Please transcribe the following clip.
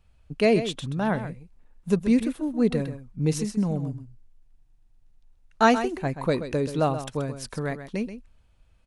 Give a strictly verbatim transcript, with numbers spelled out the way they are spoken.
engaged to marry the beautiful widow Missus Norman. I think I quote those last words correctly.